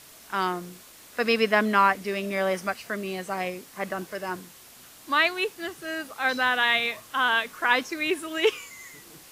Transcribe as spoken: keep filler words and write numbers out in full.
Um, but maybe them not doing nearly as much for me as I had done for them. My weaknesses are that I uh, cry too easily.